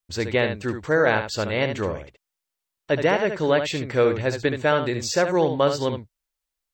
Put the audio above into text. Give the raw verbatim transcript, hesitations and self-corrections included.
again through prayer apps on Android. A data collection code has been found in several Muslim